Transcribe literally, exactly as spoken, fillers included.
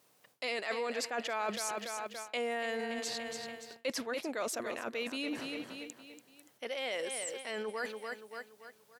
And everyone just got jobs. And it's working girl summer now, baby. It is. And work, work, work, work, work.